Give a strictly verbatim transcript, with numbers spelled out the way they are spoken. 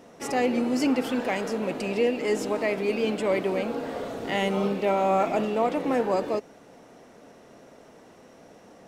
Style using different kinds of material is what I really enjoy doing, and uh, a lot of my work